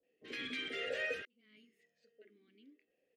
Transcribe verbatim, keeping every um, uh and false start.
Hey guys, super morning.